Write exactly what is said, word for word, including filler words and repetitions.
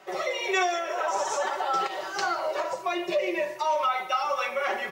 Penis! That's my penis! Oh my darling, where have you